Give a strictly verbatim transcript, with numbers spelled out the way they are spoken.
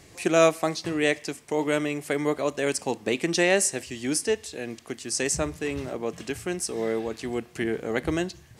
popular functional reactive programming framework out there. It's called Bacon dot J S. Have you used it? And could you say something about the difference or what you would pre recommend?